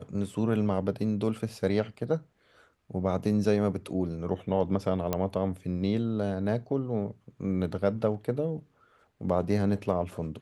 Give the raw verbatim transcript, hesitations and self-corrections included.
نزور المعبدين دول في السريع كده، وبعدين زي ما بتقول نروح نقعد مثلا على مطعم في النيل، آه، ناكل ونتغدى وكده، وبعديها نطلع على الفندق.